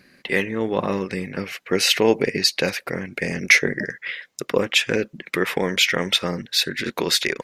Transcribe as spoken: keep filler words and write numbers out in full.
Daniel Wilding of Bristol-based death grind band Trigger, The Bloodshed performs drums on "Surgical Steel".